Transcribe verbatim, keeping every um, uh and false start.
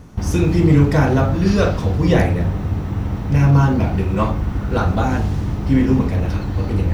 ซึ่งพี่ไม่รู้การรับเลือกของผู้ใหญ่เนี่ยหน้าม่านแบบหนึ่งเนาะหลังบ้านพี่ไม่รู้เหมือนกันนะครับว่าเป็นยังไง